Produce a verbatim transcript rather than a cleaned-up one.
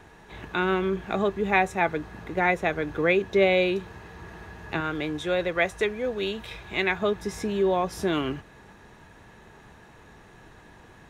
Um, I hope you guys have a guys have a great day. Um, enjoy the rest of your week, and I hope to see you all soon.